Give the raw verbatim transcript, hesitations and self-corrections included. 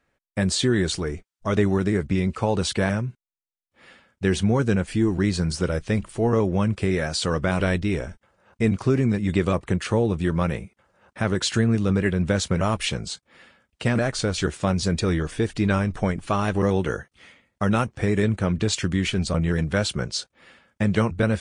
And seriously, are they worthy of being called a scam? There's more than a few reasons that I think four oh one K's are a bad idea, including that you give up control of your money, have extremely limited investment options, can't access your funds until you're fifty-nine point five or older, are not paid income distributions on your investments, and don't benefit